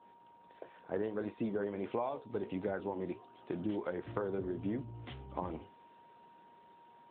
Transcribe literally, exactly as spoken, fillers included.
I didn't really see very many flaws, but if you guys want me to, to do a further review on